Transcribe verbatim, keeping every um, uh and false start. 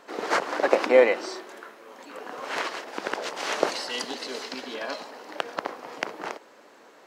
Okay, here it is. I saved it to a P D F.